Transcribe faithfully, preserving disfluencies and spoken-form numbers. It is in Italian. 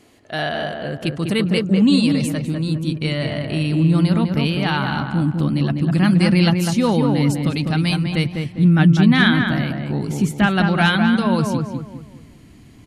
eh, che potrebbe unire Stati Uniti eh, e Unione Europea appunto nella più grande relazione storicamente immaginata. Ecco, si sta lavorando, si